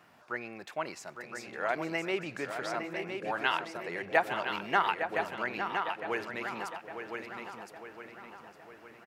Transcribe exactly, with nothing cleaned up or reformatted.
bringing the twenty-somethings here. I mean, they may be good for something or not. They are definitely not what is bringing, what is making this.